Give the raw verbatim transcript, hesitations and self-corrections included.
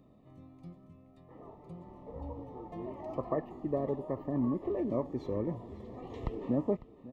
Essa parte aqui da área do café é muito legal, pessoal, olha.